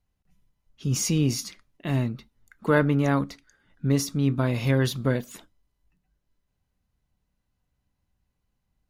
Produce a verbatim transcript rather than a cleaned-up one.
He seized and, grabbing out, missed me by a hair's breadth.